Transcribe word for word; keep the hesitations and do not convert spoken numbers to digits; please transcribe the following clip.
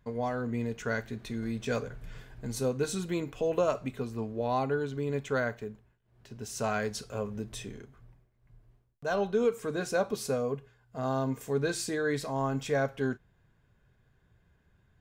The water being attracted to each other. And so this is being pulled up because the water is being attracted to the sides of the tube. That'll do it for this episode, um, for this series on chapter